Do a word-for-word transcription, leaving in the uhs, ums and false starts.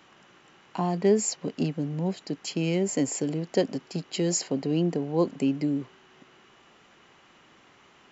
others were even moved to tears and saluted the teachers for doing the work they do